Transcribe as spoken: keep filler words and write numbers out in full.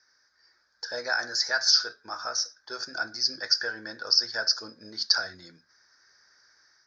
Träger eines Herzschrittmachers dürfen an diesem Experiment aus Sicherheitsgründen nicht teilnehmen.